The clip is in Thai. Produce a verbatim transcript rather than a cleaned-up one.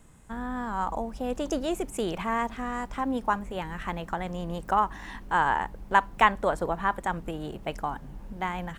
อาโอเคจริงๆยี่สิบสี่ถ้าถ้าถ้ามีความเสี่ยงอะค่ะในกรณีนี้ก็เอ่อรับการตรวจสุขภาพประจำปีไปก่อนได้นะ